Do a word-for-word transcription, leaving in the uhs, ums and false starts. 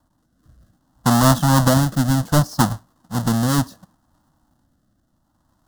The National Bank is entrusted with the note